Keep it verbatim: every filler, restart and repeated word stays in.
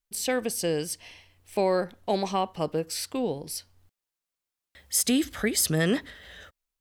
services for Omaha Public Schools. Steve Priestman